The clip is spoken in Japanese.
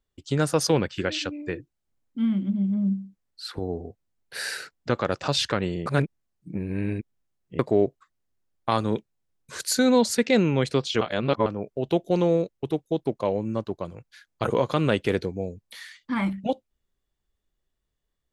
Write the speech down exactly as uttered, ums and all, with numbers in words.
できなさそうな気がしちゃって。うんうんうん。そう。だから確かに、うん、こう、あの、普通の世間の人たちは、なんかあの、男の、男とか女とかの、あれわかんないけれども、はい。もっ